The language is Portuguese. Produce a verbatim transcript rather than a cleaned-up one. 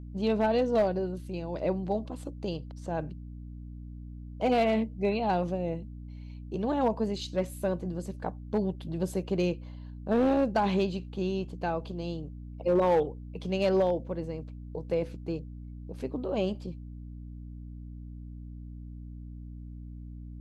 dia várias horas, assim, é um é um bom passatempo, sabe? É, ganhava, é. E não é uma coisa estressante de você ficar puto, de você querer ah, dar rage quit e tal, que nem é LOL, que nem é LOL, por exemplo, ou T F T. Eu fico doente.